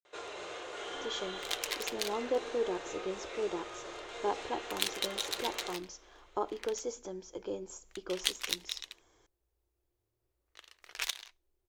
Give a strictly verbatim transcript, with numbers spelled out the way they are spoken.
Competition is no longer products against products, but platforms against platforms, or ecosystems against ecosystems.